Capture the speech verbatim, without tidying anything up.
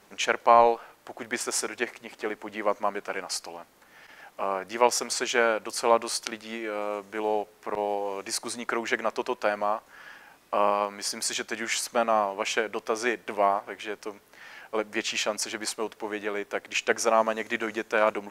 čerpal. Pokud byste se do těch knih chtěli podívat, mám je tady na stole. Díval jsem se, že docela dost lidí bylo pro diskuzní kroužek na toto téma. Myslím si, že teď už jsme na vaše dotazy dva, takže je to větší šance, že bychom odpověděli. Tak když tak za náma někdy dojděte a domluvíme